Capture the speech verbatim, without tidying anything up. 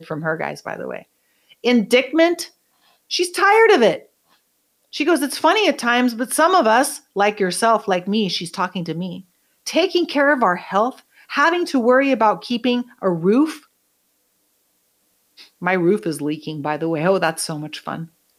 from her guys, by the way. Indictment. She's tired of it. She goes, it's funny at times, but some of us, like yourself, like me, she's talking to me, taking care of our health, having to worry about keeping a roof. My roof is leaking, by the way. Oh, that's so much fun.